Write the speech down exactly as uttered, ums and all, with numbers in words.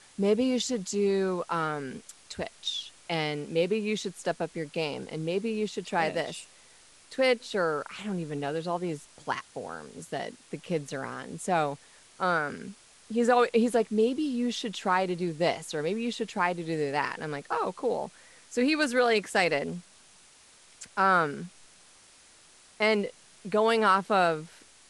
maybe you should do um, Twitch, and maybe you should step up your game, and maybe you should try Twitch. this. Twitch, or I don't even know. There's all these platforms that the kids are on. So um, he's always, he's like, maybe you should try to do this, or maybe you should try to do that. And I'm like, oh, cool. So he was really excited. Um, and going off of